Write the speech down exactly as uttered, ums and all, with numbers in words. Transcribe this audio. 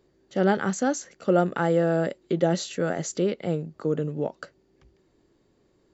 Jalan Asas Kolam Ayer Industrial Estate and Golden Walk